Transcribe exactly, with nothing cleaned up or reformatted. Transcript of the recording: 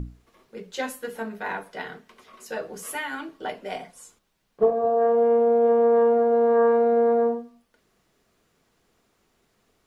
with just the thumb valve down. So it will sound like this.